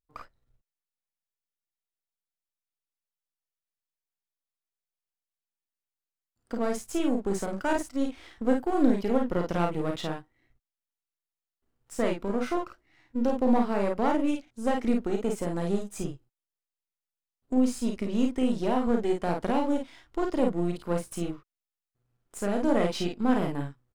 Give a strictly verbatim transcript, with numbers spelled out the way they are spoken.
Квасці у писанкарстві виконують роль протравлювача. Цей порошок допомагає барві закріпитися на яйці. Усі квіти, ягоди та трави потребують квасців. Це, до речі, марена.